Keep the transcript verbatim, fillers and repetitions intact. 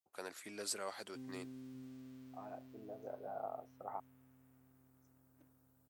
وكان الفيل الأزرق واحد واتنين. اه لا الفيل الازرق ده الصراحه